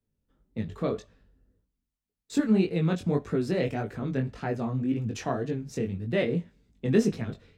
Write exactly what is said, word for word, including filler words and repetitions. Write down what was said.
End quote. Certainly a much more prosaic outcome than Taizong leading the charge and saving the day. In this account,